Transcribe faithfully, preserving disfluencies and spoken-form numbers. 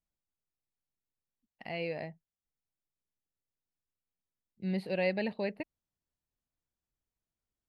ايوه ايوه. مش قريبة لاخواتك؟